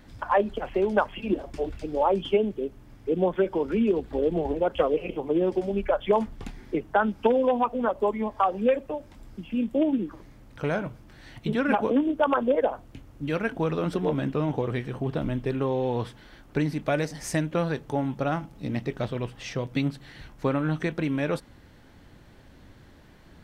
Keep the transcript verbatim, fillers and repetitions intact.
hay que hacer una fila porque no hay gente. Hemos recorrido, podemos ver a través de los medios de comunicación, están todos los vacunatorios abiertos y sin público. Claro. Y yo la única manera. Yo recuerdo en su momento, don Jorge, que justamente los principales centros de compra, en este caso los shoppings, fueron los que primero